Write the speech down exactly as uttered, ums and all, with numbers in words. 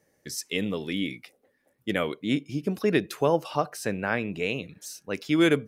in the league. You know, he, he completed twelve hucks in nine games. Like he would have